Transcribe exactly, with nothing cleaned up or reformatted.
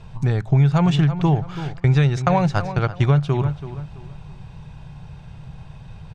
네, 공유 사무실도 굉장히 이제 상황 자체가 비관적으로